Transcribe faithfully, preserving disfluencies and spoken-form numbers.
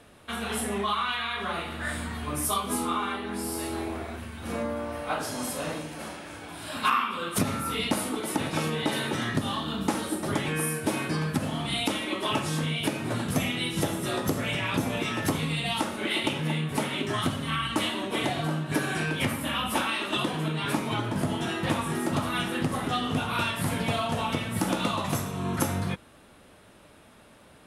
This line I write when sometimes I just want to say I'm addicted to attention and all of those breaks. Performing and you're watching, man, it's just so great. I wouldn't give it up for anything, for anyone. I never will. Yes, I'll die alone, but now you are performing a thousand times in front of a live studio audience. So